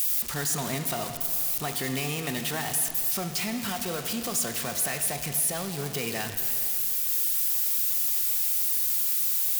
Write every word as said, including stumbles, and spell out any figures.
Personal info, like your name and address, from ten popular people search websites that could sell your data.